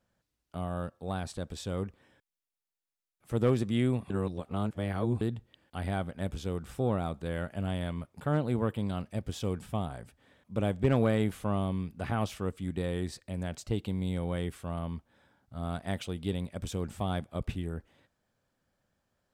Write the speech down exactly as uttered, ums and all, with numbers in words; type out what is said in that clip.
our last episode. For those of you that are not followed, I have an episode four out there, and I am currently working on episode five. But I've been away from the house for a few days, and that's taken me away from uh, actually getting episode five up here.